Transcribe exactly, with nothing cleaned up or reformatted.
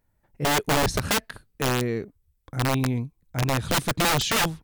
הוא ישחק, אני, אני אחליף את ניר שוב,